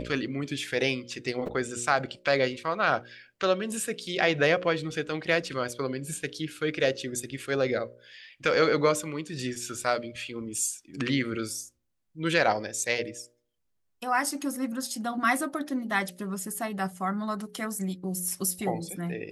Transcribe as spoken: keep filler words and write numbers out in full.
ali muito diferente, tem uma coisa, sabe, que pega a gente e fala, ah, pelo menos isso aqui, a ideia pode não ser tão criativa, mas pelo menos isso aqui foi criativo, isso aqui foi legal. Então eu, eu gosto muito disso, sabe, em filmes, livros, no geral, né, séries. Eu acho que os livros te dão mais oportunidade para você sair da fórmula do que os, li- os, os Com filmes, né? certeza.